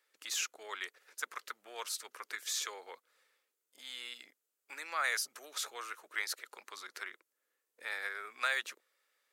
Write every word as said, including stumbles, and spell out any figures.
якійсь школі. Це протиборство проти всього. І немає двох схожих українських композиторів. Навіть